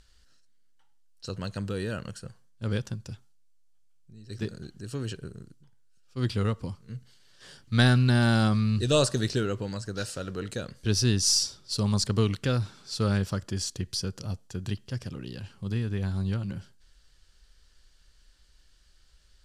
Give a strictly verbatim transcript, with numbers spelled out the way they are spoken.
Så att man kan böja den också. Jag vet inte. Det, det får vi får vi klura på. Mm. Men um, idag ska vi klura på om man ska deffa eller bulka. Precis. Så om man ska bulka så är faktiskt tipset att dricka kalorier. Och det är det han gör nu.